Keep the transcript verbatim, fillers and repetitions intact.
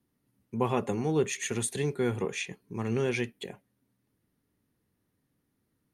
Багата молодь, що розтринькує гроші, марнує життя.